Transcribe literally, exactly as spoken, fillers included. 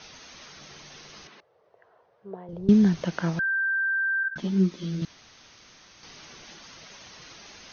Малина такова один день.